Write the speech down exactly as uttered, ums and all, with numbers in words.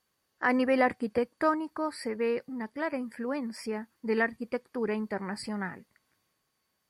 A nivel arquitectónico se ve una clara influencia de la arquitectura internacional.